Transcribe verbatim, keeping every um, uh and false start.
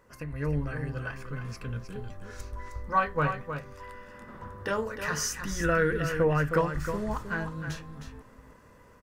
I think we all know who the left wing is going to be. Right wing. Right wing. Del Castillo is who I've gone for, and